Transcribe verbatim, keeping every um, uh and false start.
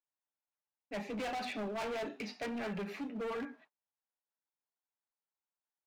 La Fédération royale espagnole de football